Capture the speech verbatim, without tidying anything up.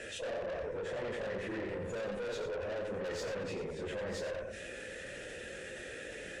Spotlight, the twenty twenty-three Film Festival held from May seventeenth to twenty-seventh.